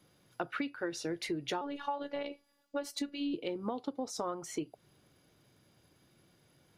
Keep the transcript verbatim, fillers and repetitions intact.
A precursor to Jolly Holiday was to be a multiple-song sequel.